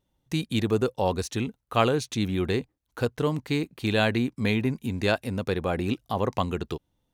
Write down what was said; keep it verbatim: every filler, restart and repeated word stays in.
ഇരുപത് ഓഗസ്റ്റിൽ കളേഴ്സ് ടിവിയുടെ Khatron K khiladi made in India എന്ന പരിപാടിയിൽ അവർ പങ്കെടുത്തു.